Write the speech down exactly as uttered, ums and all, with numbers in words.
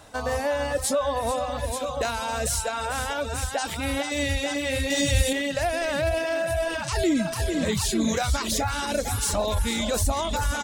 تو دستم دخیله علی ای شور محشر ساقی و ساقی